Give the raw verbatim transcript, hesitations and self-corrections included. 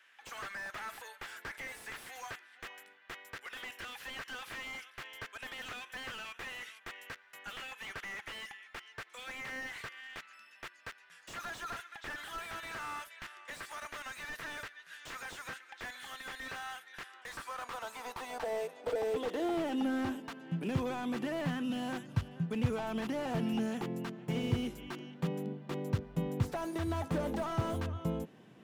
Medana, when you are Medana, when you are Medana, standing at your door.